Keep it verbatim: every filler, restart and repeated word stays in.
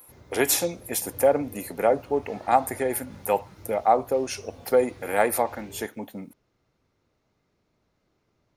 Ritsen is de term die gebruikt wordt om aan te geven dat de auto's op twee rijvakken zich moeten.